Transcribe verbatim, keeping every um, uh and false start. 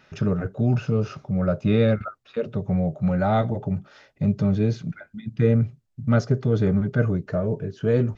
mucho los recursos, como la tierra, ¿cierto? Como, como el agua, como... Entonces, realmente, más que todo, se ve muy perjudicado el suelo.